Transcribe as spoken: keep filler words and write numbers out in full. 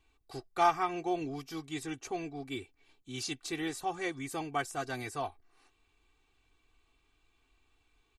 국가항공우주기술총국이 이십칠일 서해 위성발사장에서